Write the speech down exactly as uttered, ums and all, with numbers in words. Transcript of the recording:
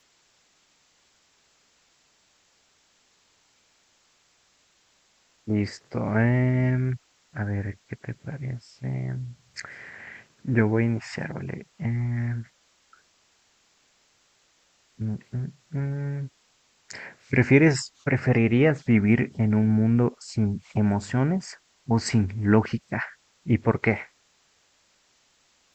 Listo. em, a ver, ¿qué te parece? Yo voy a iniciar, ¿vale? Em, mm, mm, mm. ¿Prefieres, preferirías vivir en un mundo sin emociones o sin lógica? ¿Y por qué?